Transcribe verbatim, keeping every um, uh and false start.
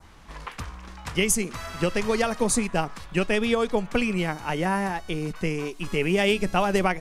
Jaycee, yo tengo ya las cositas. Yo te vi hoy con Plinia allá este, y te vi ahí que estabas de vacaciones.